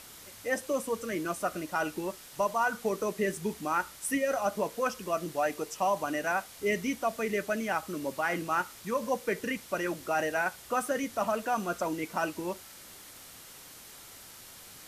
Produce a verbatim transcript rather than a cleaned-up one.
यस्तो सोच्नै नसक्ने खालको बबाल फोटो फेसबुकमा शेयर अथवा पोस्ट गर्नुभएको छ भनेर यदि तपाईले पनि आफ्नो मोबाइलमा यो गोप्य ट्रिक प्रयोग गरेर कसरी तहल्का मचाउने खालको